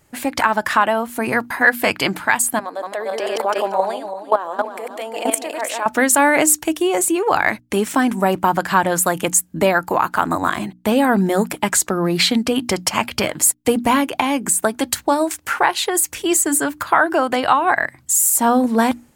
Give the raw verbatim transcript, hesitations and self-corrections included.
perfect avocado for your perfect impress them on the third date guacamole. Well, good thing Instacart shoppers are as picky as you are. They find ripe avocados like it's their guac on the line. They are milk expiration date detectives. They bag eggs like the twelve precious pieces of cargo they are. So let